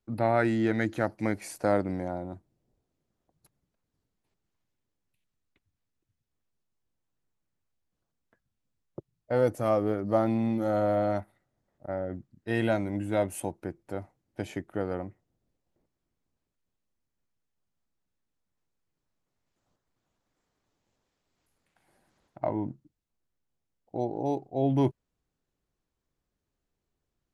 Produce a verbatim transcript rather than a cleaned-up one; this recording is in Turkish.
Daha iyi yemek yapmak isterdim yani. Evet abi ben eee, eee, eğlendim. Güzel bir sohbetti. Teşekkür ederim. Abi, o, o, oldu.